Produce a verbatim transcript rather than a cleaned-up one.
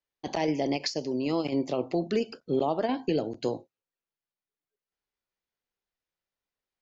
Un metall de nexe d'unió entre el públic, l'obra i l'autor.